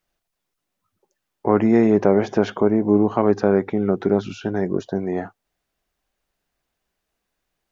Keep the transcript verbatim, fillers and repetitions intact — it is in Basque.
Horiei eta beste askori burujabetzarekin lotura zuzena ikusten die.